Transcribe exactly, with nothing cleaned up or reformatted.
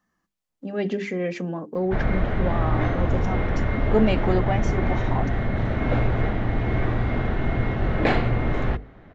因为就是什么俄乌冲突啊，然后再加上和美国的关系又不好。